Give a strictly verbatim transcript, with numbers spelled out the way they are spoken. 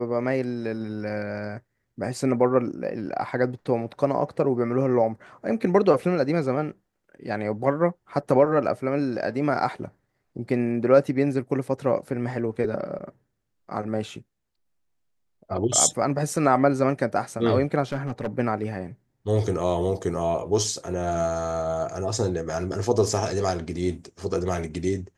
ببقى مايل لل بحس ان بره ال- الحاجات بتبقى متقنه اكتر وبيعملوها للعمر. آه، يمكن برضو الافلام القديمه زمان، يعني بره، حتى بره الافلام القديمه احلى. يمكن دلوقتي بينزل كل فتره فيلم حلو كده على الماشي. بص. فانا بحس ان اعمال زمان كانت احسن، او يمكن عشان احنا اتربينا عليها يعني. ممكن اه ممكن اه بص، انا انا اصلا يعني انا بفضل صح القديم على الجديد، بفضل القديم على الجديد.